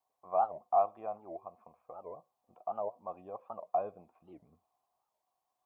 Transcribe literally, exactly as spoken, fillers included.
waren Adrian Johann von Voerdor und Anna Maria van Alphen's Leben.